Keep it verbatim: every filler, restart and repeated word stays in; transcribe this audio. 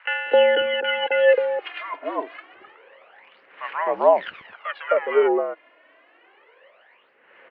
Oh, I'm wrong. I'm wrong. That's a little, uh...